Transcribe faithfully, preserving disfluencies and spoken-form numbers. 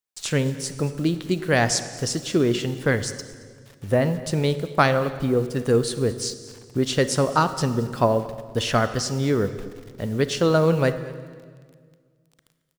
Strength to completely grasp the situation first, then to make a final appeal to those wits, which had so often been called the sharpest in Europe, and which alone might